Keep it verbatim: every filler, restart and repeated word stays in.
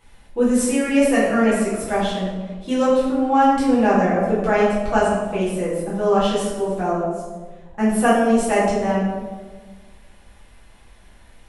With a serious and earnest expression, he looked from one to another of the bright, pleasant faces of the luscious schoolfellows, and suddenly said to them,